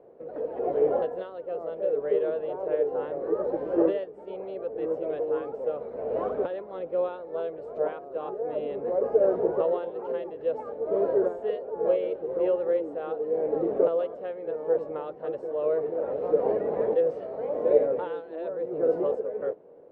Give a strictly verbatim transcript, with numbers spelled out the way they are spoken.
It's not like I was under the radar the entire time. They hadn't seen me, but they'd seen my time, so I didn't want to go out and let them just draft off me, and I wanted to kind of just sit, wait, feel the race out. I liked having that first mile kind of slower. It was, uh, everything just felt so perfect.